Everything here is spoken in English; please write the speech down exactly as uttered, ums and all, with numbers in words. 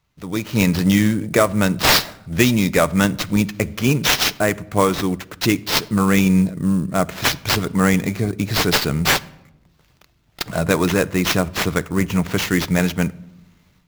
The weekend, a new government, the new government, went against a proposal to protect marine, uh, Pacific marine eco ecosystems. Uh, that was at the South Pacific Regional Fisheries Management